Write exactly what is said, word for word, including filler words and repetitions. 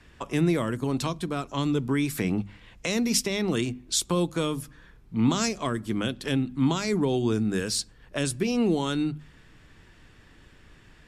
in the article and talked about on the briefing, Andy Stanley spoke of my argument and my role in this as being one